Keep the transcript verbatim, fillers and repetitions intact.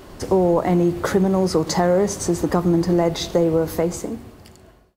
Or any criminals or terrorists, as the government alleged they were facing?